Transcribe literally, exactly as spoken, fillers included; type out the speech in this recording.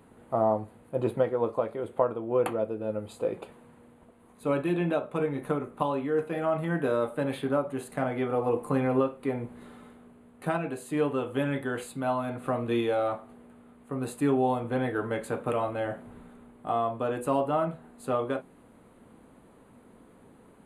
um, and just make it look like it was part of the wood rather than a mistake. So I did end up putting a coat of polyurethane on here to finish it up, just kind of give it a little cleaner look and kind of to seal the vinegar smell in from the uh, from the steel wool and vinegar mix I put on there. Um, but it's all done, so I've got